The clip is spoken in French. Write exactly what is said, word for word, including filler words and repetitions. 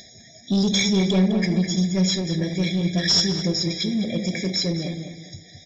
Il écrit également que l'utilisation de matériel d'archives dans ce film est exceptionnelle.